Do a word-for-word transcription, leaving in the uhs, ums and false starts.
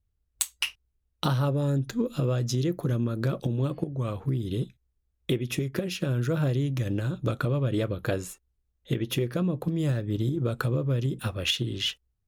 Aha bantu abagiire kuramaga omwaka ogwahwire, ebicweka nshanju ahari igana bakaba bari abakazi, ebicweka makumi abiri bakaba bari abashaija.